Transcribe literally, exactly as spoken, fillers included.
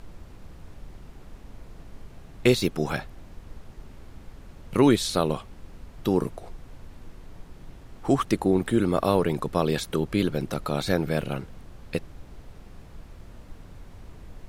Esipuhe. Ruissalo, Turku. Huhtikuun kylmä aurinko paljastuu pilven takaa sen verran,